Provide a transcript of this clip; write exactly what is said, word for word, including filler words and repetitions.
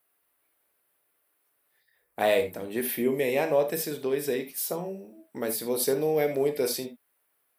É, então de filme aí anota esses dois aí que são. Mas se você não é muito assim.